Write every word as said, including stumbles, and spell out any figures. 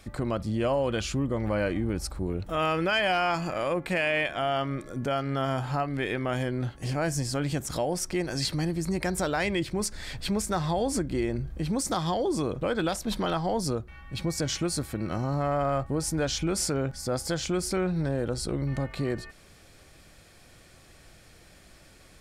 gekümmert. Yo, der Schulgang war ja übelst cool. Ähm, naja, okay, ähm, dann äh, haben wir immerhin... Ich weiß nicht, soll ich jetzt rausgehen? Also ich meine, wir sind hier ganz alleine. Ich muss, ich muss nach Hause gehen. Ich muss nach Hause. Leute, lasst mich mal nach Hause. Ich muss den Schlüssel finden. Ah, wo ist denn der Schlüssel? Ist das der Schlüssel? Nee, das ist irgendein Paket.